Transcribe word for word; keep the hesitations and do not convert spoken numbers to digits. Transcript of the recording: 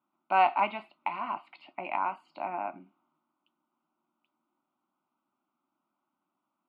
But I just asked. I asked, um,